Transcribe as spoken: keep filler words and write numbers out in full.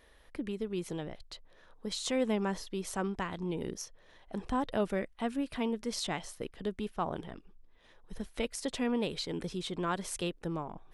could be the reason of it, was sure there must be some bad news, and thought over every kind of distress that could have befallen him, with a fixed determination that he should not escape them all.